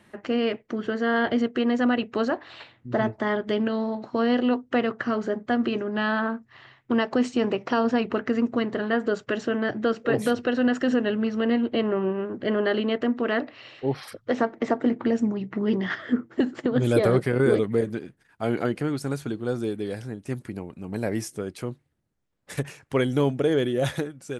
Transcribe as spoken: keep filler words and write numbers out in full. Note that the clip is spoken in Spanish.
que puso esa, ese pie en esa mariposa, Ujú. tratar de no joderlo, pero causan también una, una cuestión de caos ahí porque se encuentran las dos personas, dos, pe- Uf, dos personas que son el mismo en, el, en, un, en una línea temporal. uf, Esa, esa película es muy buena, es me la tengo demasiado que ver. buena. ve- de- A mí, a mí que me gustan las películas de, de viajes en el tiempo y no, no me la he visto. De hecho, por el nombre debería ser